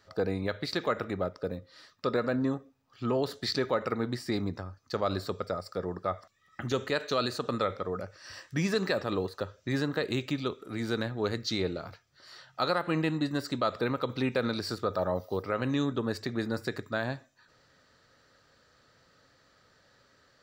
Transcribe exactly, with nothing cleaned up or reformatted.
करें या पिछले क्वार्टर की बात करें तो रेवेन्यू लॉस पिछले क्वार्टर में भी सेम ही था, चवालीस सौ पचास करोड़ का, जब कि चवालीस सौ पंद्रह करोड़ है। रीज़न क्या था लॉस का? रीज़न का एक ही रीज़न है, वो है जी एल आर। अगर आप इंडियन बिजनेस की बात करें, मैं कंप्लीट एनालिसिस बता रहा हूँ आपको, रेवेन्यू डोमेस्टिक बिजनेस से कितना है